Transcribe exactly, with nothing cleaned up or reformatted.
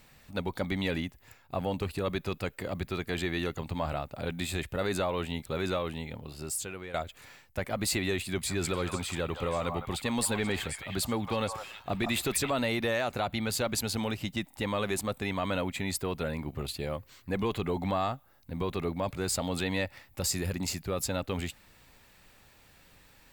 nebo kam by měl jít a on to chtěl, aby to tak, aby to tak každý věděl, kam to má hrát. A když jsi pravý záložník, levý záložník nebo ze středový hráč, tak aby si věděl, když ti to přijde zleva, že to musíš dát doprava, nebo prostě moc nevymýšlet, aby jsme u toho, ne... aby když to třeba nejde a trápíme se, aby jsme se mohli chytit těma věcma, který máme naučený z toho tréninku prostě, jo. Nebylo to dogma, nebylo to dogma, protože samozřejmě ta herní situace na tom hřišti